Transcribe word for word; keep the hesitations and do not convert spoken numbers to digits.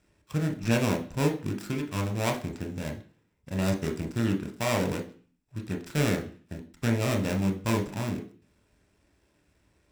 Couldn't General Pope retreat on Washington then, and as they continued to follow it, we could turn and bring on them with both armies?